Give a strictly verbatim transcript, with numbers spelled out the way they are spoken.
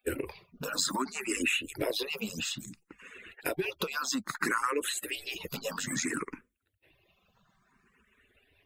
Byl zvonivější, mazlivější a byl to jazyk království, v němž žil.